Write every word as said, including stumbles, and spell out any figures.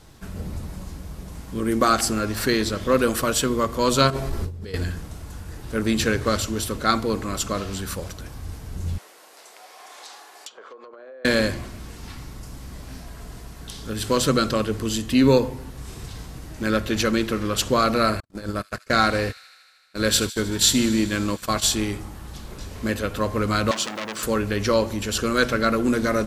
un rimbalzo, una difesa, però devono fare sempre qualcosa bene per vincere qua su questo campo contro una squadra così forte. Secondo me la risposta abbiamo trovato in positivo nell'atteggiamento della squadra, nell'attaccare, nell'essere più aggressivi, nel non farsi mettere troppo le mani addosso, andare fuori dai giochi. Cioè, secondo me tra gara uno e gara